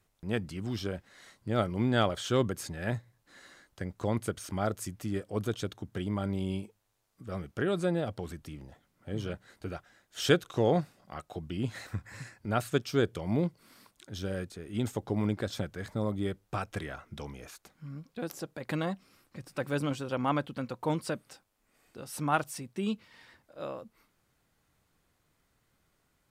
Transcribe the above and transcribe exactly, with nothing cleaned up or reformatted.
Nie divu, že nielen u mňa, ale všeobecne ten koncept Smart City je od začiatku príjmaný veľmi prirodzene a pozitívne. Hej, že teda všetko akoby nasvedčuje tomu, že tie infokomunikačné technológie patria do miest. Mm, to je pekné. Keď to tak vezmem, že teda máme tu tento koncept Smart City,